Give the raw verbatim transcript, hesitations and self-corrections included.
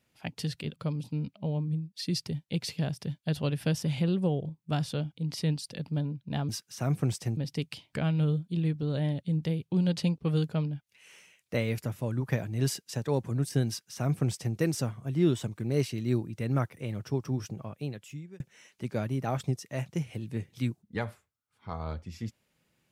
faktisk et komme sådan over min sidste ekskæreste. Jeg tror, det første halve år var så intenst, at man nærmest samfundstændt ikke gør noget i løbet af en dag, uden at tænke på vedkommende. Derefter får Luca og Niels sat ord på nutidens samfundstendenser og livet som gymnasieelev i Danmark anno to tusind og enogtyve. Det gør de i et afsnit af Det halve liv. Jeg har de sidste